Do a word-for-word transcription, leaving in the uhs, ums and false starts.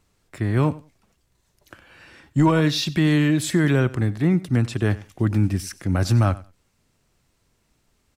그래요. 유월 십일 수요일 날 보내드린 김현철의 골든디스크 마지막